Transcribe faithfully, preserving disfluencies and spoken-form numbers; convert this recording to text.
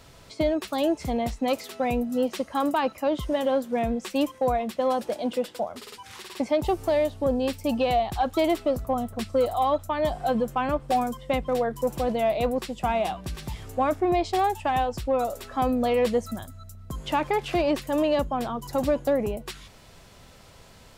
Student playing tennis next spring needs to come by Coach Meadows' room C four and fill out the interest form. Potential players will need to get an updated physical and complete all final, of the final forms paperwork before they are able to try out. More information on tryouts will come later this month. Track or Treat is coming up on October thirtieth.